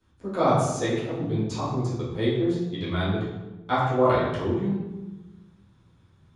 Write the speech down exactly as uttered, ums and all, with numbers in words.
For God's sake, have you been talking to the papers? He demanded. After what I told you?